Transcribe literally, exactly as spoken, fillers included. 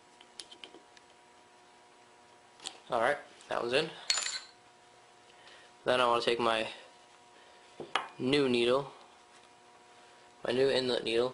Alright, that was in. Then I want to take my new needle, my new inlet needle,